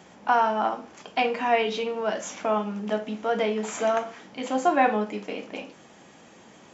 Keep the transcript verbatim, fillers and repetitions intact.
uh encouraging words from the people that you serve is also very motivating